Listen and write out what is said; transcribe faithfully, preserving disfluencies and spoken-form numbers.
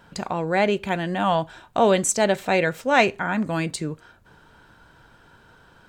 to already kind of know, oh, instead of fight or flight, I'm going to